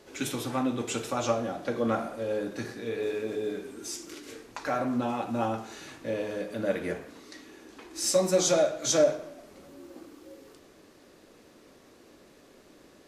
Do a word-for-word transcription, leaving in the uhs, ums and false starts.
przystosowany do przetwarzania tego na, tych karm na, na energię. Sądzę, że, że